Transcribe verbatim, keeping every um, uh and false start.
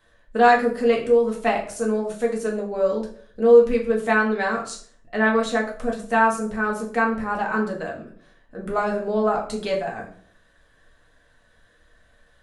that I could collect all the facts and all the figures in the world and all the people who found them out, and I wish I could put a thousand pounds of gunpowder under them and blow them all up together.